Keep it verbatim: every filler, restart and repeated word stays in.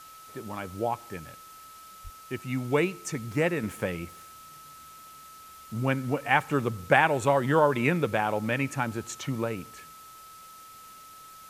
when I've walked in it. If you wait to get in faith, when after the battles are, you're already in the battle, many times it's too late.